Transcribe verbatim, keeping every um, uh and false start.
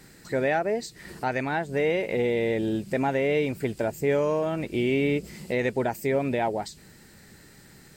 de aves, además de eh, el tema de infiltración y eh, depuración de aguas.